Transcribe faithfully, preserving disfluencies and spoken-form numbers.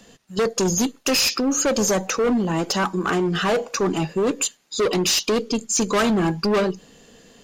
Wird die siebte Stufe dieser Tonleiter um einen Halbton erhöht, so entsteht die Zigeuner-Dur.